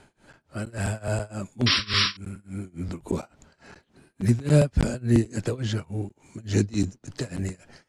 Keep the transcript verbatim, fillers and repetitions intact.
أنا ممكن ندركوها. لذا فأني أتوجه من جديد بالتهنئة